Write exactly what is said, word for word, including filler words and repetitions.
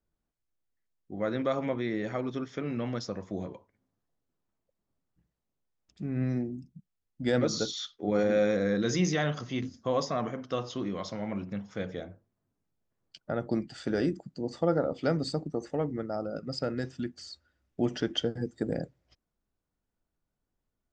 وبعدين بقى هما بيحاولوا طول الفيلم ان هما يصرفوها بقى. مم. جامد ده. بس ولذيذ يعني خفيف، هو اصلا انا بحب طه دسوقي وعصام عمر الاتنين خفاف يعني. انا كنت في العيد كنت بتفرج على افلام، بس انا كنت بتفرج من على مثلا نتفليكس، واتش إت شاهد كده يعني.